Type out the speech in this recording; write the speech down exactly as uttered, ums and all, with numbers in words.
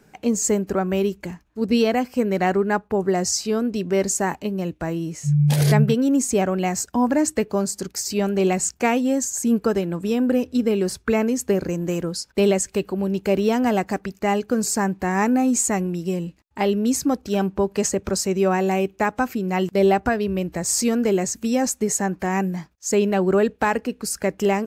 en Centroamérica pudiera generar una población diversa en el país. También iniciaron las obras de construcción de las calles cinco de noviembre y de los planes de renderos, de las que comunicarían a la capital con Santa Ana y San Miguel, al mismo tiempo que se procedió a la etapa final de la pavimentación de las vías de Santa Ana. Se inauguró el Parque Cuscatlán